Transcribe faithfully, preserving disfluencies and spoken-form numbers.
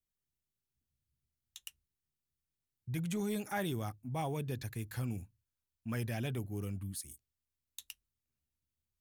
Duk jihohin Arewa ba wadda ta kai Kano, Mai Dala da Goron Dutse.